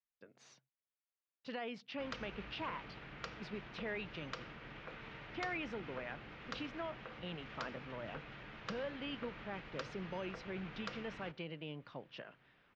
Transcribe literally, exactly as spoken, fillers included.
Today's Changemaker chat is with Terry Jenkins. Terry is a lawyer, but she's not any kind of lawyer. Her legal practice embodies her Indigenous identity and culture,